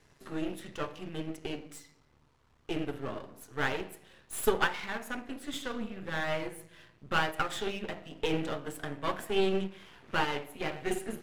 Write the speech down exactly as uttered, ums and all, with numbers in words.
going to document it in the vlogs, right? So I have something to show you guys, but I'll show you at the end of this unboxing. But yeah, this is